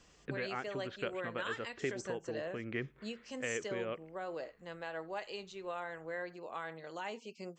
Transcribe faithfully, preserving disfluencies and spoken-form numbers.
where you feel like you were not extra sensitive, you can uh, still grow it no matter what age you are and where you are in your life. You can